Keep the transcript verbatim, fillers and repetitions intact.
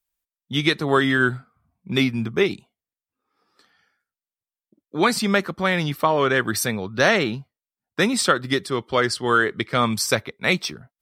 you get to where you're needing to be. Once you make a plan and you follow it every single day, then you start to get to a place where it becomes second nature.